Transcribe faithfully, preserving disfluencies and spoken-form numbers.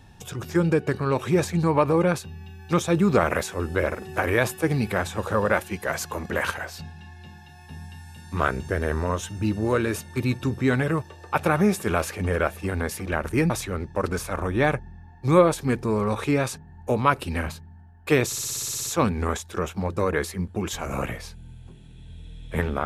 La construcción de tecnologías innovadoras nos ayuda a resolver tareas técnicas o geográficas complejas. Mantenemos vivo el espíritu pionero a través de las generaciones y la ardiente pasión por desarrollar nuevas metodologías o máquinas que son nuestros motores impulsadores. En la